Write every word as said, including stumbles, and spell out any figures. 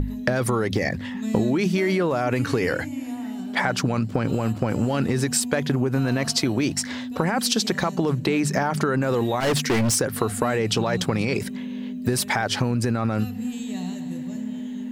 ever again. We hear you loud and clear. Patch one point one point one is expected within the next two weeks, perhaps just a couple of days after another live stream set for Friday, July twenty-eighth. This patch hones in on a